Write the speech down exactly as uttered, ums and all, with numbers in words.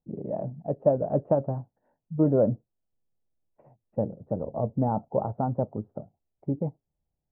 ये यार अच्छा था, अच्छा था। Good one. चलो चलो, अब मैं आपको आसान सा पूछता हूँ, ठीक है।